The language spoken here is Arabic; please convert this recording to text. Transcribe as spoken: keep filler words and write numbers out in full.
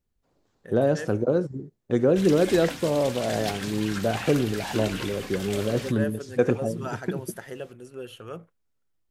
لا يا اسطى، شايف؟ الجواز الجواز دلوقتي يا اسطى بقى يعني بقى حلم من الاحلام دلوقتي، يعني ما انت بقاش من شايف ان الاساسيات الجواز الحياه. بقى حاجة مستحيلة بالنسبة للشباب؟